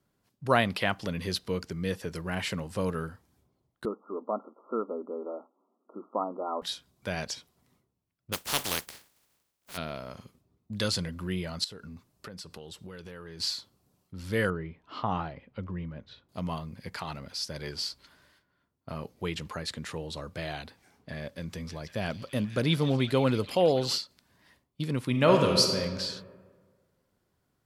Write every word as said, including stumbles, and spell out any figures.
Bryan Caplan, in his book, The Myth of the Rational Voter, goes through a bunch of survey data to find out that the public uh, doesn't agree on certain principles where there is very high agreement among economists. That is, uh, wage and price controls are bad and, and things like that. And but even when we go into the polls, even if we know those things,